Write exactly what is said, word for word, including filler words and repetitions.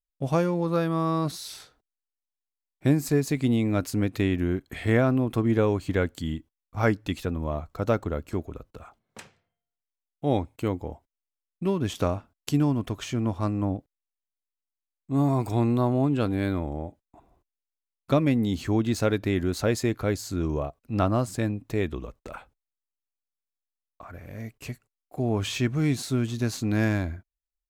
おはようございます。編成責任が詰めている部屋の扉を開き、入ってきたのは片倉京子だった。おう、京子。どうでした？昨日の特集の反応。ああ、こんなもんじゃねえの。画面に表示されている再生回数はななせん程度だった。あれ、結構渋い数字ですね。